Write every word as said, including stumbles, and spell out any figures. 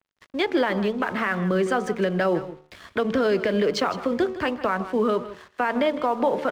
nhất là những bạn hàng mới giao dịch lần đầu. Đồng thời cần lựa chọn phương thức thanh toán phù hợp và nên có bộ phận